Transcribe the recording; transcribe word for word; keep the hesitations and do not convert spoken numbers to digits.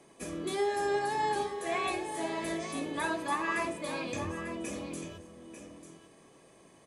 New faces, she knows the high stakes.